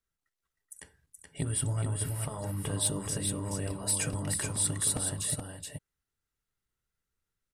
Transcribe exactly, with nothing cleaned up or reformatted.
He was one of the founders of the Royal Astronomical Society.